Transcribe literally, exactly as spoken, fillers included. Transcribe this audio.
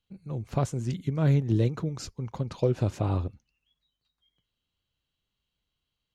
umfassen sie immerhin Lenkungs- und Kontrollverfahren.